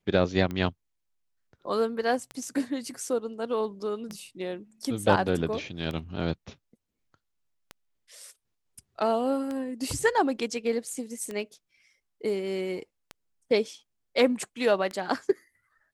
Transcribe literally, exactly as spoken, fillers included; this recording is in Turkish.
Biraz yamyam. Onun biraz psikolojik sorunları olduğunu düşünüyorum. Kimse Ben de artık öyle o. düşünüyorum. Evet. Ay, düşünsene ama gece gelip sivrisinek ee, şey emcükliyor bacağı.